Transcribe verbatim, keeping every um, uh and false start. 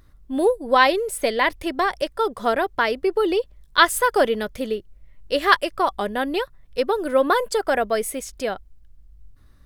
ମୁଁ wine cellar ଥିବା ଏକ ଘର ପାଇବି ବୋଲି ଆଶା କରିନଥିଲି, ଏହା ଏକ ଅନନ୍ୟ ଏବଂ ରୋମାଞ୍ଚକର ବୈଶିଷ୍ଟ୍ୟ।